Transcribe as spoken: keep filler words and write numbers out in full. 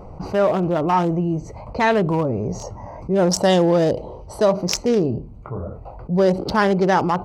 fell under a lot of these categories. You know what I'm saying? With self-esteem. Correct. With trying to get out my